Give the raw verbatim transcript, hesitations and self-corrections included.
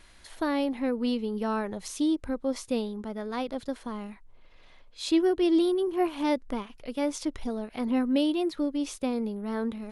find her weaving yarn of sea purple stain by the light of the fire. She will be leaning her head back against a pillar, and her maidens will be standing round her.